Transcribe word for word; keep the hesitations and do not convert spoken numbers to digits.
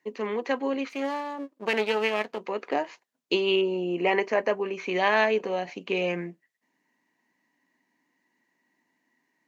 hecho mucha publicidad. Bueno, yo veo harto podcast y le han hecho harta publicidad y todo, así que